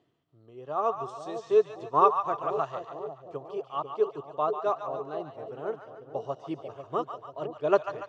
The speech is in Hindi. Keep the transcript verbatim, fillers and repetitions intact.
मेरा गुस्से से दिमाग फट रहा है क्योंकि आपके उत्पाद का ऑनलाइन विवरण बहुत ही भ्रामक और गलत है।